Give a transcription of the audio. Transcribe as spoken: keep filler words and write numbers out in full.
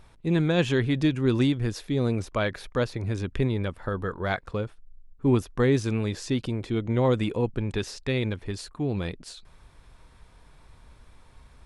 In a measure, he did relieve his feelings by expressing his opinion of Herbert Ratcliffe, who was brazenly seeking to ignore the open disdain of his schoolmates.